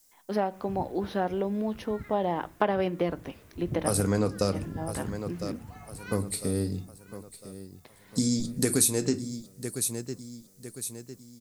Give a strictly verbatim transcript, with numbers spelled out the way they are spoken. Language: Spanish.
O sea, como usarlo mucho para, para venderte, literal. Hacerme notar, Es la hacerme palabra. notar. Ujú. Ok, ok. Y de cuestiones de, de cuestiones de, de cuestiones de